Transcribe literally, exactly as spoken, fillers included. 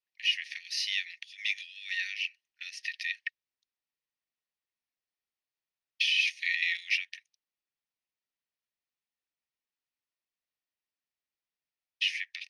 Je vais faire aussi mon premier gros voyage, là, cet été. Je vais au Japon. Je vais partir